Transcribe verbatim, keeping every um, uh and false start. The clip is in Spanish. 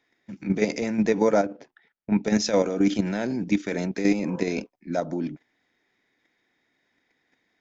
Ve en Dvořák un pensador original, diferente de, de la vulga.